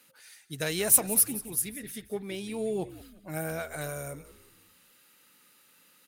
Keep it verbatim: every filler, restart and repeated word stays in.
E daí essa música, inclusive, ele ficou meio... Uh, uh,